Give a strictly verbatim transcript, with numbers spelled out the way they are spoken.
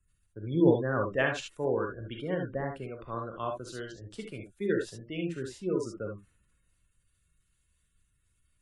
The mule now dashed forward and began backing upon the officers and kicking fierce and dangerous heels at them.